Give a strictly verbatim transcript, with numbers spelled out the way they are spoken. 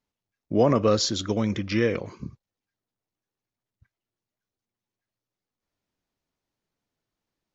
One of us is going to jail.